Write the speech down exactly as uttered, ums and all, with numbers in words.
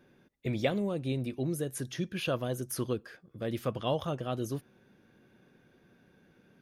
Im Januar gehen die Umsätze typischerweise zurück, weil die Verbraucher gerade so